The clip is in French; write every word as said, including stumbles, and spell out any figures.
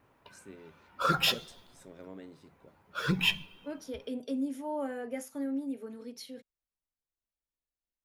C'est des okay. spots qui sont vraiment magnifiques, quoi. OK. OK et et niveau, heu, gastronomie, niveau nourriture